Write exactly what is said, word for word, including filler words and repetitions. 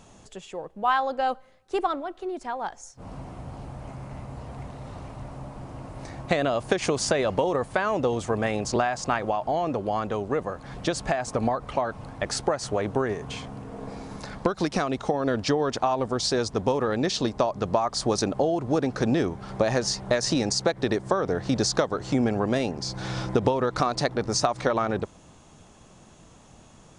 just a short while ago. Kevon, what can you tell us? Hannah, officials say a boater found those remains last night while on the Wando River, just past the Mark Clark Expressway Bridge. Berkeley County Coroner George Oliver says the boater initially thought the box was an old wooden canoe, but as, as he inspected it further, he discovered human remains. The boater contacted the South Carolina Department